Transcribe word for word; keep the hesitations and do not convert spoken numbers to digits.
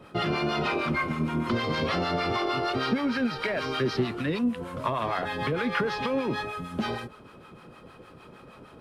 Susan's guests this evening are Billy Crystal,